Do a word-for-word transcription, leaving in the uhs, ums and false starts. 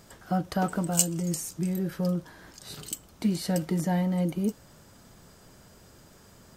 I'll talk about this beautiful t-shirt design I did.